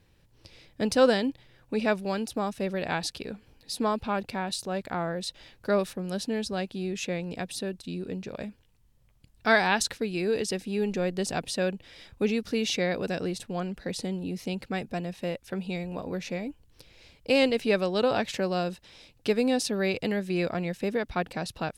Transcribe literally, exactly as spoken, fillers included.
Until then, we have one small favor to ask you. Small podcasts like ours grow from listeners like you sharing the episodes you enjoy. Our ask for you is if you enjoyed this episode, would you please share it with at least one person you think might benefit from hearing what we're sharing? And if you have a little extra love, giving us a rate and review on your favorite podcast platform